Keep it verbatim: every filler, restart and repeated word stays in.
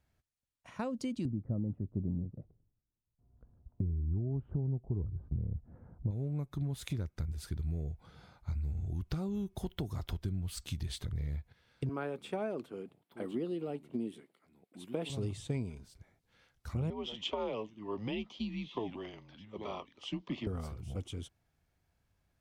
How did you become interested in music? えー、幼少の頃はですね、まあ、音楽も好きだったんですけども、あの歌うことがとても好きでしたね。In my childhood, I really liked music, especially singing. When I was a child, there were many T V programs about superheroes, such as